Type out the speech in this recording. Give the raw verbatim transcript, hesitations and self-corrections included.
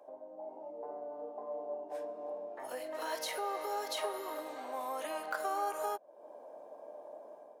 Ой, бачу, бачу море.